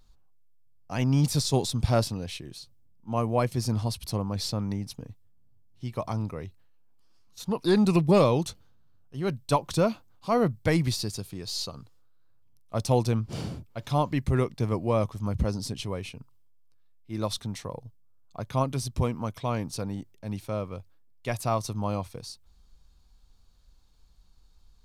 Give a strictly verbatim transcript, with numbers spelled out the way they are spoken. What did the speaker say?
I need to sort some personal issues. My wife is in hospital and my son needs me. He got angry. It's not the end of the world. Are you a doctor? Hire a babysitter for your son. I told him, I can't be productive at work with my present situation. He lost control. I can't disappoint my clients any, any further. Get out of my office.